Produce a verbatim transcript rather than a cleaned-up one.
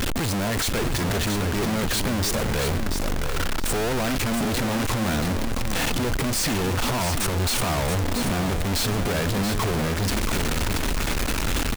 prisoner expected that he would be at no expense that day, for, like an economical man, he had concealed half of his fowl and a piece of bread in the corner of his pocket.